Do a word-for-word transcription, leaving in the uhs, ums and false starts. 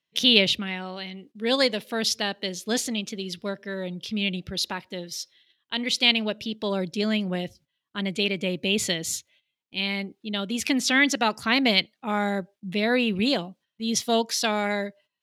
key, Ishmael. And really the first step is listening to these worker and community perspectives, understanding what people are dealing with on a day-to-day basis. And, you know, these concerns about climate are very real. These folks are